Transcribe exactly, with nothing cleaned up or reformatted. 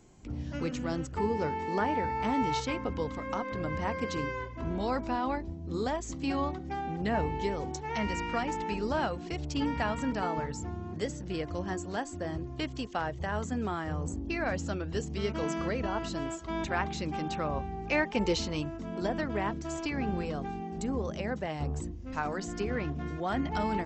which runs cooler, lighter, and is shapeable for optimum packaging. More power, less fuel, no guilt, and is priced below fifteen thousand dollars. This vehicle has less than fifty-five thousand miles. Here are some of this vehicle's great options: traction control, air conditioning, leather-wrapped steering wheel, dual airbags, power steering, one owner.